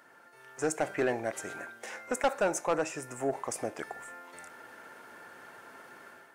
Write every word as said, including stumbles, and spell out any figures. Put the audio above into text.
Zestaw pielęgnacyjny. Zestaw ten składa się z dwóch kosmetyków.